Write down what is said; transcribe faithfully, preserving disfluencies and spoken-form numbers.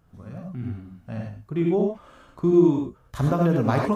거예요. 음. 네. 그리고 그 담당자들 마이크로